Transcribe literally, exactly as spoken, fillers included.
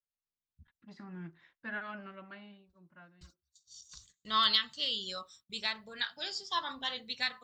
Pure secondo me, però non l'ho mai comprato io. No, neanche io. Bicarbonato. Quello si usava, mi pare, il bicarbonato